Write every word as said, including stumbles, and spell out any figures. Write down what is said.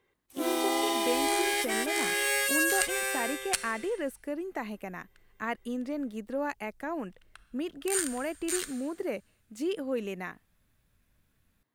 ᱤᱧ ᱡᱚᱠᱷᱮᱡ ᱵᱮᱝᱠᱤᱧ ᱥᱮᱱ ᱞᱮᱱᱟ ᱩᱱᱫᱚ ᱤᱧ ᱥᱟᱹᱨᱤᱜᱮ ᱟᱹᱰᱤ ᱨᱟᱹᱥᱠᱟᱹ ᱨᱤᱧ ᱛᱟᱦᱮᱸ ᱠᱟᱱᱟ ᱟᱨ ᱤᱧᱨᱮᱱ ᱜᱤᱫᱽᱨᱟᱹᱣᱟᱜ ᱮᱠᱟᱣᱩᱱᱴ ᱢᱤᱫᱜᱮᱞ ᱢᱚᱬᱮ ᱴᱤᱲᱤᱡ ᱢᱩᱫᱽᱨᱮ ᱡᱷᱤᱡ ᱦᱩᱭ ᱞᱮᱱᱟ ᱾